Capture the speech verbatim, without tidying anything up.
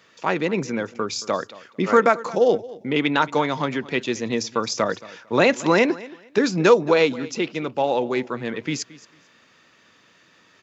five innings in their first start. We've heard about Cole maybe not going one hundred pitches in his first start. Lance Lynn, there's no way you're taking the ball away from him if he's